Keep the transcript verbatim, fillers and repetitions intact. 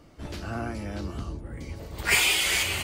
I am hungry.